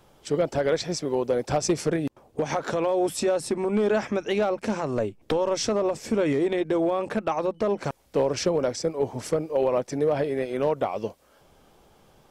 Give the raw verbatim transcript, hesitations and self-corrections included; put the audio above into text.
joogan taageerasha xisbiga wadani taasi fariin waxa kale oo siyaasi Muniir Axmed Cigaal ka hadlay doorashada la filayo inay dhawaan ka dhacdo dalka doorasho wanaagsan oo hufan oo walaaltinimo ah inay inoo dhacdo